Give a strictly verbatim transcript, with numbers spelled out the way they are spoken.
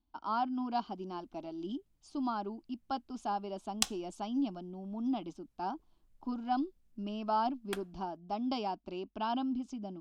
ಆರುನೂರ ಹದಿನಾಲ್ಕರಲ್ಲಿ ಸುಮಾರು ಇಪ್ಪತ್ತು ಸಾವಿರ ಸಂಖ್ಯೆಯ ಸೈನ್ಯವನ್ನು ಮುನ್ನಡೆಸುತ್ತಾ ಖುರ್ರಂ ಮೇವಾರ್ ವಿರುದ್ಧ ದಂಡಯಾತ್ರೆ ಪ್ರಾರಂಭಿಸಿದನು.